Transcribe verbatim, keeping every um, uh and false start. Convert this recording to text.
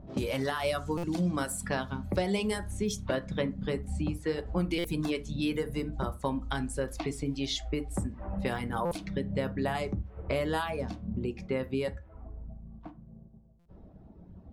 Die Elia Volumascara verlängert sichtbar trendpräzise und definiert jede Wimper vom Ansatz bis in die Spitzen. Für einen Auftritt, der bleibt. Elia, Blick, der wirkt.